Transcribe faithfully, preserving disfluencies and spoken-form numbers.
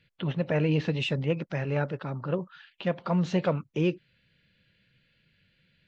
तो उसने पहले ये सजेशन दिया कि पहले आप एक काम करो कि आप कम से कम एक